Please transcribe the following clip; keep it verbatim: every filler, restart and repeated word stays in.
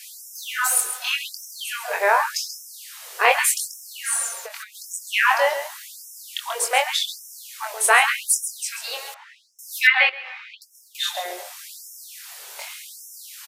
Gehört, eines wird die Erde und uns Menschen und sein zu ihm völlig stellen.